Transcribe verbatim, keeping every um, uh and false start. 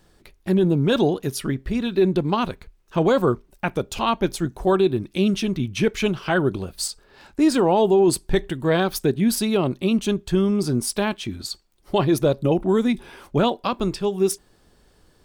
and in the middle it's repeated in Demotic. However, at the top it's recorded in ancient Egyptian hieroglyphs. These are all those pictographs that you see on ancient tombs and statues. Why is that noteworthy? Well, up until this